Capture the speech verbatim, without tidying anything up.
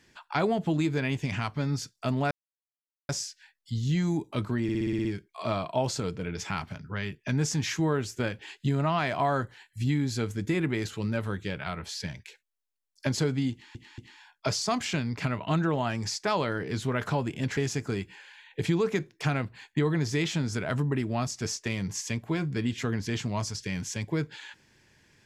I won't believe that anything happens unless you agree uh, also that it has happened, right? And this ensures that you and I, our views of the database will never get out of sync. And so the assumption kind of underlying Stellar is what I call the interface. Basically, if you look at kind of the organizations that everybody wants to stay in sync with, that each organization wants to stay in sync with,